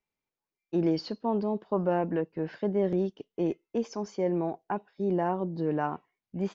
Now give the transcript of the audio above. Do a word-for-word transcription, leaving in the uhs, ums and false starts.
Il est cependant probable que Frédéric ait essentiellement appris l'art de la discipline.